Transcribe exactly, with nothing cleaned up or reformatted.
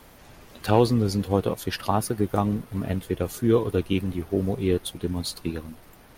Tausende sind heute auf die Straße gegangen, um entweder für oder gegen die Homo-Ehe zu demonstrieren.